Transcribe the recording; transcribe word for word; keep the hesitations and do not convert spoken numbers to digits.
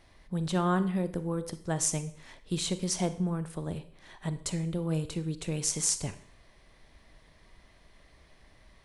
When John heard the words of blessing, he shook his head mournfully and turned away to retrace his steps.